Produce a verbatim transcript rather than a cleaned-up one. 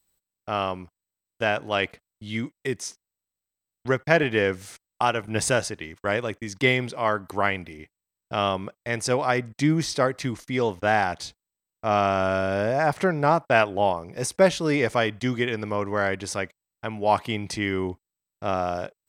um, that like you, it's repetitive out of necessity, right? Like these games are grindy. Um, and so I do start to feel that uh, after not that long, especially if I do get in the mode where I just like, I'm walking to uh,